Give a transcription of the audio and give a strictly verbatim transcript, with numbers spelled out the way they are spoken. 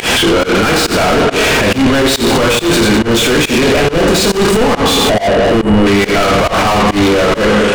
So uh, nice about it. And he raised some questions, and the administration did, and led to some reforms, ultimately, uh, about how the uh,